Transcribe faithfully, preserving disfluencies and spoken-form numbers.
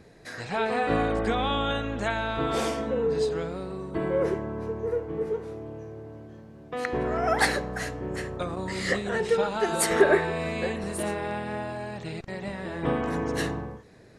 that I have gone down this road. Only to find that it ends